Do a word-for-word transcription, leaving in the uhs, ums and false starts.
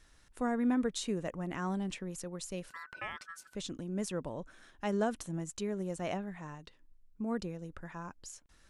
For I remember, too, that when Alan and Teresa were safe and sufficiently miserable, I loved them as dearly as I ever had. More dearly, perhaps.